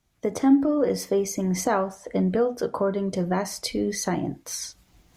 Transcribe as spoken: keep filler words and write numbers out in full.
The temple is facing south and built according to Vastu science.